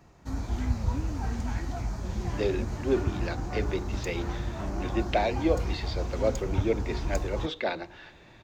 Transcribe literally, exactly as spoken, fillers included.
del duemilaventisei. Nel dettaglio, i sessantaquattro milioni destinati alla Toscana